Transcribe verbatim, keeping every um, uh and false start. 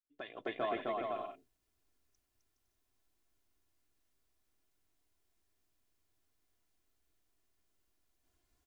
เตะออกไปก่อน